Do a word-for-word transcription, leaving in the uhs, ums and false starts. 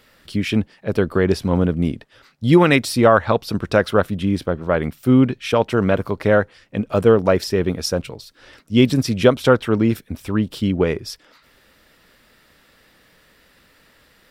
at their greatest moment of need. U N H C R helps and protects refugees by providing food, shelter, medical care, and other life-saving essentials. The agency jumpstarts relief in three key ways.